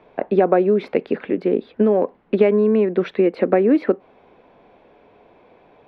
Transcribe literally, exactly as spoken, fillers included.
Я боюсь таких людей. Но я не имею в виду, что я тебя боюсь. Вот